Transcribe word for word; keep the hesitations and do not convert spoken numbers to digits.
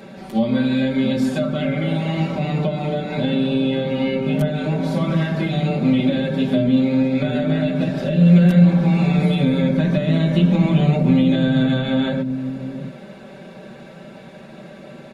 ومن لم يستطع منكم طولا أن ينكح المحصنات المؤمنات فمما ملكت أيمانكم من فتياتكم المؤمنات